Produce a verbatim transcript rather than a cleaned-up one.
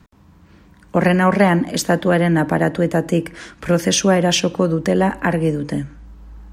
Horren aurrean, estatuaren aparatuetatik prozesua erasoko dutela argi dute.